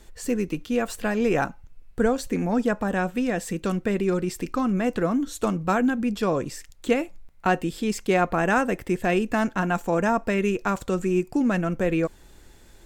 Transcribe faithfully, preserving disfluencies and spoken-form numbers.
στη Δυτική Αυστραλία. Πρόστιμο για παραβίαση των περιοριστικών μέτρων στον Barnaby Joyce και ατυχής και απαράδεκτη θα ήταν αναφορά περί αυτοδιοικούμενων περιοχών